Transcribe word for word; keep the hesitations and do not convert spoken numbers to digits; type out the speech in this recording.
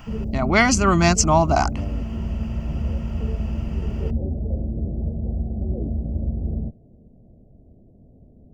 Yeah, where's the romance in all that?